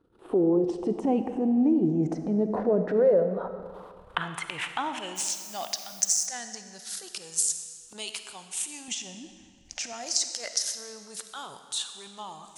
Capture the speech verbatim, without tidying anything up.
Forward to take the lead in a quadrille. And if others, not understanding the figures, make confusion, try to get through without remarks.